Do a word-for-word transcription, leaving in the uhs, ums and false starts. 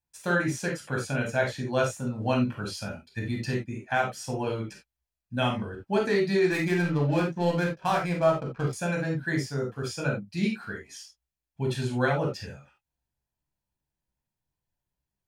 thirty-six percent. It's actually less than one percent if you take the absolute number. What they do, they get into the woods a little bit, talking about the percent of increase or the percent of decrease, which is relative.